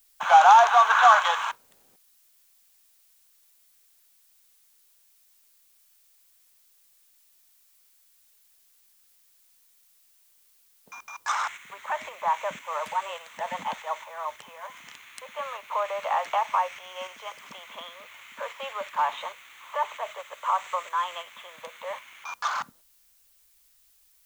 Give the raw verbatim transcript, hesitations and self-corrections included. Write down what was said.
Got eyes on the target. Requesting backup for a one eighty-seven at Del Perro Pier. Victim reported as F I B agent detained. Proceed with caution. Suspect is a possible nine eighteen Victor.